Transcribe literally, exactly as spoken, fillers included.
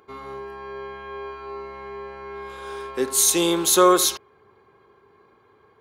It seems so strange.